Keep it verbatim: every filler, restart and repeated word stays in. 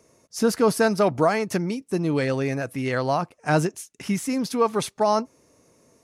Sisko sends O'Brien to meet the new alien at the airlock, as it's, he seems to have responded